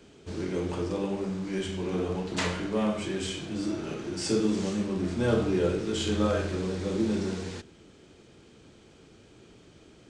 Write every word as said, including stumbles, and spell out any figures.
וגם חז"ל אומרים, יש בורא עולמות ומרחיבם, שיש סדר זמנים עוד לפני הבריאה, איזו שאלה, איך דוד את זה.